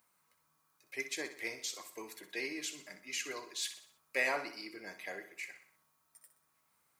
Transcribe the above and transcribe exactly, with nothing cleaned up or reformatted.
The picture it paints of both Judaism and Israel is barely even a caricature.